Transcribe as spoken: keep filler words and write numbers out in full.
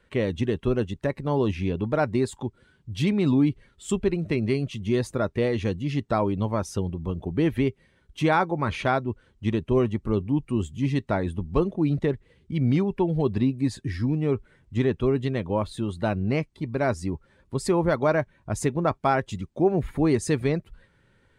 que é diretora de tecnologia do Bradesco, Jimmy Lui, superintendente de estratégia digital e inovação do Banco B V, Tiago Machado, diretor de produtos digitais do Banco Inter, e Milton Rodrigues Júnior, diretor de negócios da N E C Brasil. Você ouve agora a segunda parte de como foi esse evento.